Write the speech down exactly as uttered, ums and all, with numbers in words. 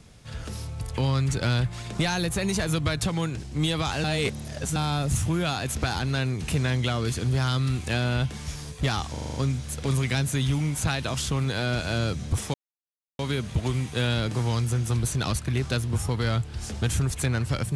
Und äh, ja, letztendlich, also bei Tom und mir war allerlei, es war früher als bei anderen Kindern, glaube ich. Und wir haben äh, ja und unsere ganze Jugendzeit auch schon, äh, äh, bevor wir berühmt äh, geworden sind, so ein bisschen ausgelebt. Also bevor wir mit fünfzehn dann veröffentlicht